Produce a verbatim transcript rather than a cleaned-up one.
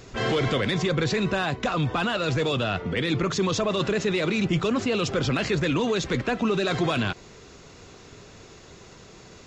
Puerto Venecia presenta Campanadas de Boda. Ven el próximo sábado trece de abril y conoce a los personajes del nuevo espectáculo de La Cubana.